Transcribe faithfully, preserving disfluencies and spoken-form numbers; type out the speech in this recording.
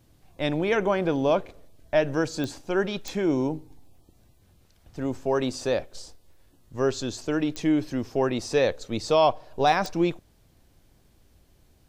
And we are going to look at verses thirty-two through forty-six. Verses thirty-two through forty-six. We saw last week